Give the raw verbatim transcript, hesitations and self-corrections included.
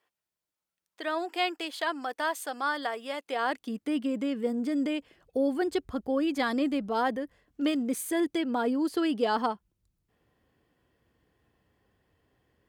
त्र'ऊं घैंटें शा मता समां लाइयै त्यार कीते गेदे व्यंजन दे ओवन च फकोई जाने दे बाद में निस्सल ते मायूस होई गेआ हा।